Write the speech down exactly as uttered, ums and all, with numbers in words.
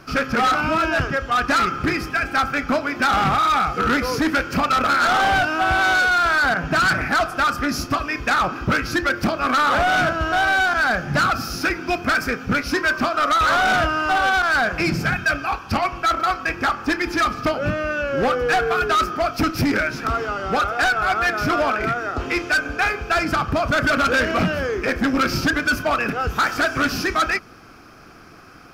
That business that's been going down, receive a turnaround. That health that's been stalling down, receive a turnaround. That single person, receive a turnaround. He said the Lord turned around the captivity of Job. Whatever that's brought you tears, whatever makes you worry, in the name that is above every other name, if you will receive it this morning, I said receive it.